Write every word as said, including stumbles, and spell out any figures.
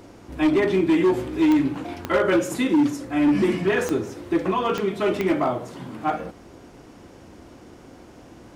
engaging the youth in urban cities and big places. Technology we're talking about. Uh,